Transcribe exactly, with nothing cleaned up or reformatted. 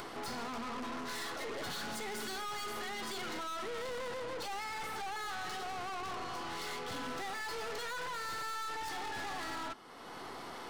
어쩔 수 있을지 모르겠어요. 기다리면 언제나